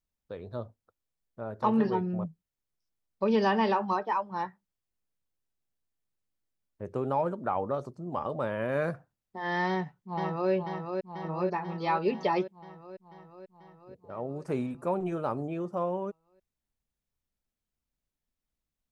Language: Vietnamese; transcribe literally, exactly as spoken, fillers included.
tiện hơn ờ, trong Ông cái này việc mà làm. Ủa vậy là cái này là ông mở cho ông hả? thì tôi nói lúc đầu đó tôi tính mở mà. À, trời ơi, trời ơi, trời ơi, bạn mình giàu dữ trời. Đâu thì có nhiêu làm nhiêu thôi.